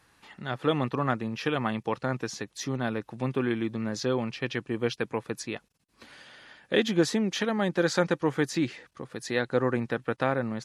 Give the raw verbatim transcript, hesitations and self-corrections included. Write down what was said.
Ne aflăm într-una din cele mai importante secțiuni ale Cuvântului lui Dumnezeu în ceea ce privește profeția. Aici găsim cele mai interesante profeții, profeția căror interpretare nu este